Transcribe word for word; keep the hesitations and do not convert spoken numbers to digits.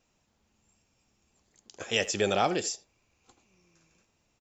я тебе нравлюсь